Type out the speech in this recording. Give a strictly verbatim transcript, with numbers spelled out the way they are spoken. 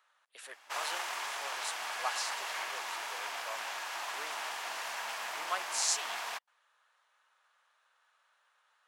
If it wasn't for this blasted Hilfsburg from Greenland, we might see